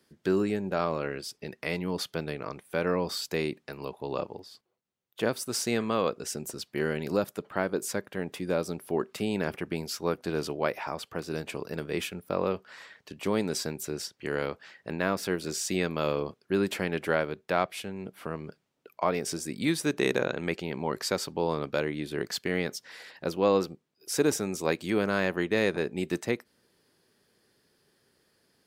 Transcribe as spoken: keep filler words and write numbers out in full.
billion dollars in annual spending on federal, state, and local levels. Jeff's the C M O at the Census Bureau, and he left the private sector in two thousand fourteen after being selected as a White House Presidential Innovation Fellow to join the Census Bureau, and now serves as C M O, really trying to drive adoption from audiences that use the data and making it more accessible and a better user experience, as well as citizens like you and I every day that need to take